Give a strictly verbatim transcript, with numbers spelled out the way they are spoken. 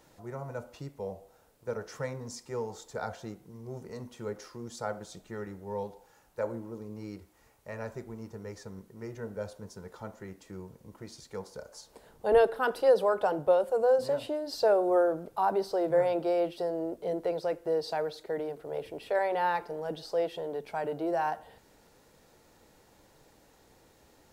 We don't have enough people that are trained in skills to actually move into a true cybersecurity world that we really need. And I think we need to make some major investments in the country to increase the skill sets. Well, I know CompTIA has worked on both of those yeah. issues, so we're obviously very yeah. engaged in, in things like the Cybersecurity Information Sharing Act and legislation to try to do that.